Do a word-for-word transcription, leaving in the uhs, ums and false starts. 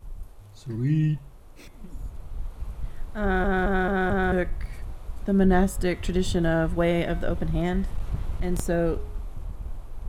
Sweet. Uh, the monastic tradition of way of the open hand. And so